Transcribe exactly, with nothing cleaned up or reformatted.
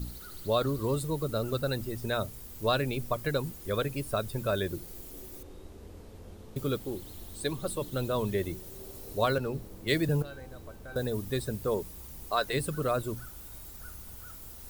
వారు రోజుకొక దొంగతనం చేసినా వారిని పట్టడం ఎవరికీ సాధ్యం కాలేదు. సైనికులకు సింహస్వప్నంగా ఉండేది. వాళ్లను ఏ విధంగానైనా పట్టాలనే ఉద్దేశంతో ఆ దేశపు రాజు